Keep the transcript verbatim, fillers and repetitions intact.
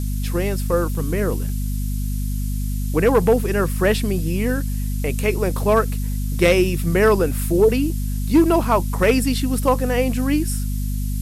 transferred from Maryland. When they were both in her freshman year and Caitlin Clark gave Maryland forty, do you know how crazy she was talking to Angel Reese?